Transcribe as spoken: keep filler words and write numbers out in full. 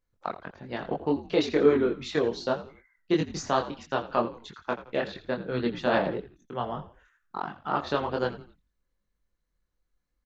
Hakikaten yani okul keşke öyle bir şey olsa. Gidip bir saat iki saat kalıp çıksak gerçekten öyle bir şey hayal etmiştim ama a- akşama kadar